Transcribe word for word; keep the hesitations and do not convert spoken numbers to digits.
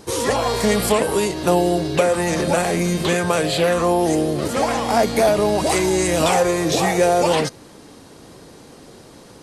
Can't fuck with nobody, not even my shadow. I got on eight hundred, she got on